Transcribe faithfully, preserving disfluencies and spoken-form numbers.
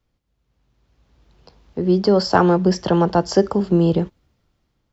видео самый быстрый мотоцикл в мире